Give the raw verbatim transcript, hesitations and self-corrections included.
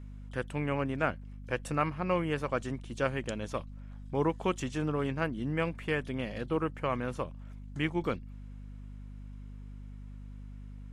대통령은 이날 베트남 하노이에서 가진 기자회견에서 모로코 지진으로 인한 인명피해 등에 애도를 표하면서 미국은